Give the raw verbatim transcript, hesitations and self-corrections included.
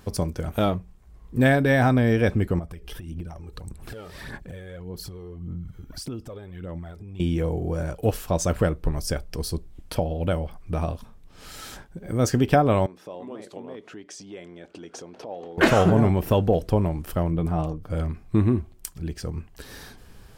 Och sånt, ja. ja. Nej, det handlar ju rätt mycket om att det är krig där mot dem. Ja. Eh, och så slutar den ju då med att Neo eh, offrar sig själv på något sätt och så tar då det här, vad ska vi kalla dem för? Matrix-gänget liksom tar, tar honom och för bort honom från den här eh, mm-hmm. liksom